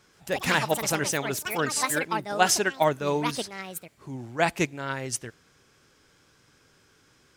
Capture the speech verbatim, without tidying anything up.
that kind of help us understand what this poor in spirit means. Blessed are those who recognize their